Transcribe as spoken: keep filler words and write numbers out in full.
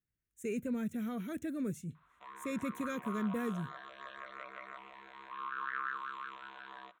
sai ita ma ta hau har ta gama ci, sai ta kira karen daji.